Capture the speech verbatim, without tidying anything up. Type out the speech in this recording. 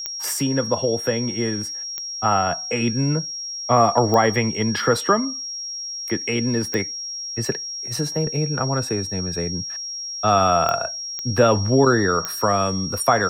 scene of the whole thing is uh, Aiden uh, arriving in Tristram. Aiden is the is it is his name Aiden? I want to say his name is Aiden. Uh, the warrior from the fighter